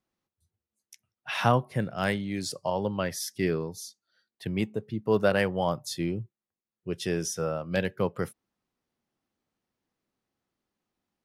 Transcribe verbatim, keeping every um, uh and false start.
how can I use all of my skills to meet the people that I want to, which is uh, medical prof-